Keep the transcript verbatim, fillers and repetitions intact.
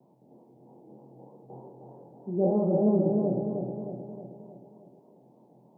Я